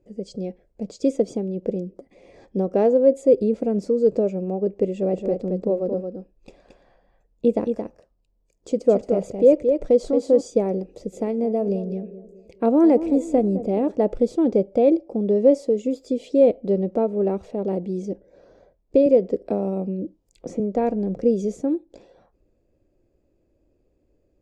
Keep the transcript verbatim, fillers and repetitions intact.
точнее, почти совсем не принято. Но оказывается, и французы тоже могут переживать по этому поводу. поводу. Итак, Итак четвертый аспект – pression sociale, социальное давление. Avant la crise sanitaire, la pression était telle qu'on devait se justifier de ne pas vouloir faire la bise. Перед э, санитарным кризисом